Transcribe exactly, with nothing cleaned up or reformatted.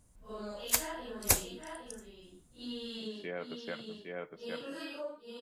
Cierto, cierto, cierto, cierto.